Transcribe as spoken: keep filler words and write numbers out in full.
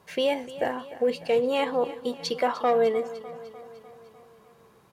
Fiesta, whisky añejo y chicas jóvenes.